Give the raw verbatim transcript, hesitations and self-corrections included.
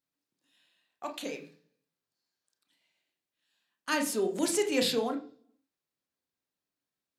Okay. Also, wusstet ihr schon,